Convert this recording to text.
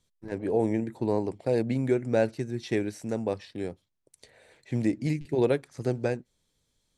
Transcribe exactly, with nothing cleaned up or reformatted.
Yani bir on gün bir kullanalım. Kanka Bingöl merkez ve çevresinden başlıyor. Şimdi ilk olarak zaten ben